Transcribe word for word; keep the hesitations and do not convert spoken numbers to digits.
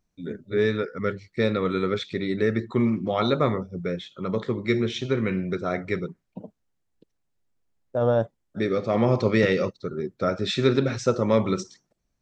ليه الامريكانه ولا لافاشكري اللي هي بتكون معلبه؟ ما بحبهاش، انا بطلب الجبنه الشيدر من بتاع الجبن. تمام. بيبقى طعمها طبيعي اكتر، بتاعت الشيدر دي بحسها طعمها بلاستيك.